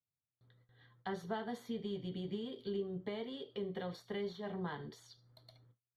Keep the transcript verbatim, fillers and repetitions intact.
Es va decidir dividir l'imperi entre els tres germans.